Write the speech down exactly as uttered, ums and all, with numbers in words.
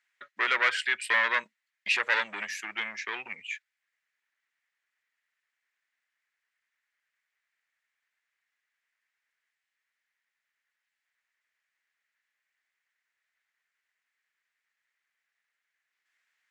Böyle başlayıp sonradan işe falan dönüştürdüğün bir şey oldu mu hiç?